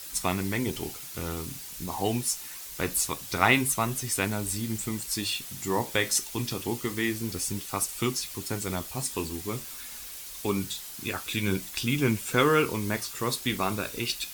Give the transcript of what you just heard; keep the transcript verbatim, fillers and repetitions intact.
Es war eine Menge Druck. Äh, Mahomes bei dreiundzwanzig seiner siebenundfünfzig Dropbacks unter Druck gewesen. Das sind fast vierzig Prozent seiner Passversuche. Und ja, Cleveland Farrell und Max Crosby waren da echt